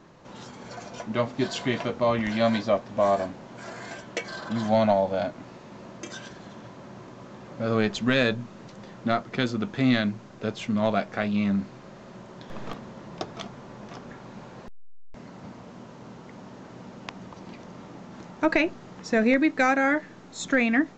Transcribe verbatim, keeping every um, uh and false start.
Don't forget to scrape up all your yummies off the bottom. You want all that. By the way, it's red, not because of the pan. That's from all that cayenne. Okay, so here we've got our strainer.